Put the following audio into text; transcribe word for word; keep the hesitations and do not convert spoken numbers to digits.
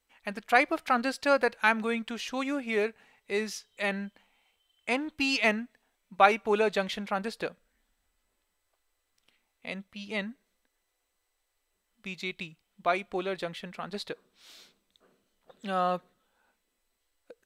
And the type of transistor that I'm going to show you here is an N P N bipolar junction transistor. N P N B J T, bipolar junction transistor. Uh,